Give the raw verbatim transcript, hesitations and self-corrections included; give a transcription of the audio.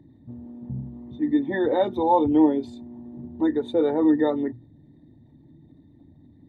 So you can hear it adds a lot of noise. Like I said, I haven't gotten the